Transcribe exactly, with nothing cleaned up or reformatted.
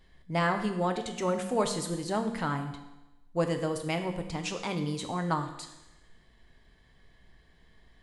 Now he wanted to join forces with his own kind, whether those men were potential enemies or not.